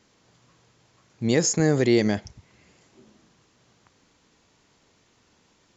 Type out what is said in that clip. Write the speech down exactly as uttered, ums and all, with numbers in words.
местное время